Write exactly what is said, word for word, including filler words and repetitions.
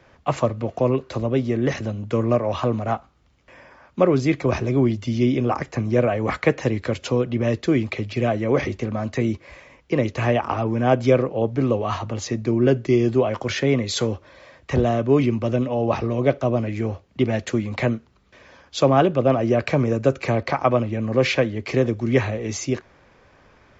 afar boqol toddoba iyo lixdan dollar oo hal mara. mar wasiirka wax laga weydiiyey in lacagtan yar ay wax ka tari karto dhibaatooyinka jira ayaa waxay tilmaantay inay tahay caawinaad yar oo bilow ah, balse dowladeedu ay qorsheynayso tallaabooyin badan oo wax looga qabanayo dhibaatooyinkan. Soomaali badan ayaa ka mid ah dadka ka cabanaya nolosha iyo kirada guryaha ee sii